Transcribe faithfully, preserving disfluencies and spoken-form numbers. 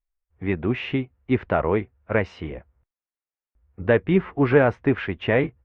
Ведущий и второй, Россия. Допив уже остывший чай,